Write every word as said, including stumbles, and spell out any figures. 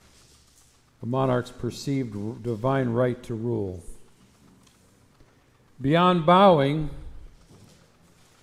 a monarch's perceived divine right to rule. Beyond bowing,